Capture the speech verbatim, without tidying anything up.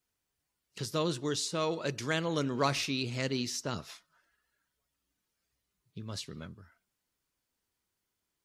because those were so adrenaline rushy, heady stuff. You must remember.